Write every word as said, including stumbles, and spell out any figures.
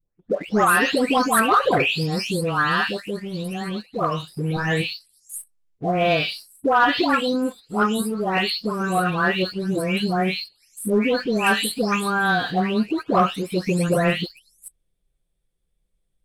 Eu acho que eu tenho uma forte, né? Que lá a proteína é muito forte, mas é, eu acho que em alguns, alguns lugares comemora mais, outros menos, mas mesmo assim eu acho que é, uma, é muito forte isso aqui no Brasil.